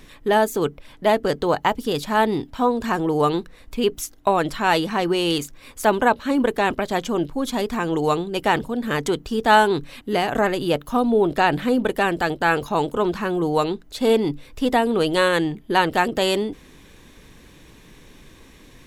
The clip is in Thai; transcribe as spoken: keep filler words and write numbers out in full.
ล่าสุดได้เปิดตัวแอปพลิเคชันท่องทางหลวง Tips on Thai Highways สำหรับให้บริการประชาชนผู้ใช้ทางหลวงในการค้นหาจุดที่ตั้งและรายละเอียดข้อมูลการให้บริการต่างๆของกรมทางหลวงเช่นที่ตั้งหน่วยงานลานกางเต็นท์